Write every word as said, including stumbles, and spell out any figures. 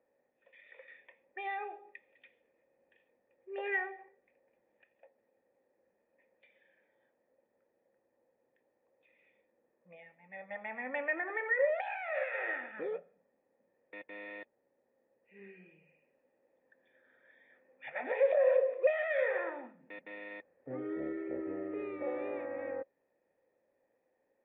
Meow. Meow. Meow, meow, meow, meow, meow, meow, meow, meow, meow, meow.